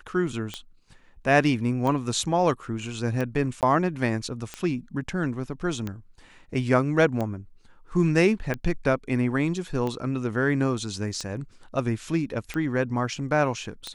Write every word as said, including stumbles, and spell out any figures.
cruisers. That evening, one of the smaller cruisers that had been far in advance of the fleet returned with a prisoner, a young red woman, whom they had picked up in a range of hills under the very noses, they said, of a fleet of three red Martian battleships.